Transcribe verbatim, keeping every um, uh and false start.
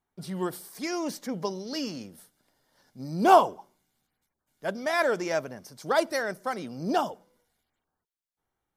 You refuse to believe. No. Doesn't matter the evidence. It's right there in front of you. No.